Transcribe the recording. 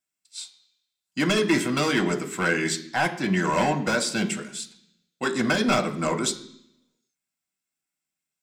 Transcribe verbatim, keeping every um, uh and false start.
You may be familiar with the phrase, act in your own best interest. What you may not have noticed